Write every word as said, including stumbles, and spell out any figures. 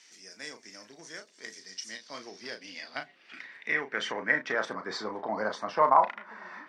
Nem a opinião do governo, evidentemente, não envolvia a minha, né? Eu, pessoalmente, essa é uma decisão do Congresso Nacional,